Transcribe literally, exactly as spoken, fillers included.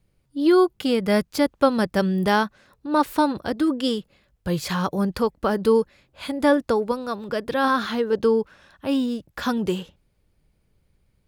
U. ꯀꯦ. ꯗ ꯆꯠꯄ ꯃꯇꯝꯗ ꯃꯐꯝ ꯑꯗꯨꯒꯤ ꯄꯩꯁꯥ ꯑꯣꯟꯊꯣꯛꯄ ꯑꯗꯨ ꯍꯦꯟꯗꯜ ꯇꯧꯕ ꯉꯝꯒꯗ꯭ꯔꯥ ꯍꯥꯏꯕꯗꯨ ꯑꯩ ꯈꯪꯗꯦ꯫